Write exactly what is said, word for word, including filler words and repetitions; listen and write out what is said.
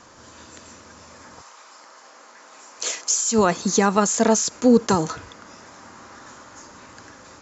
все я вас распутал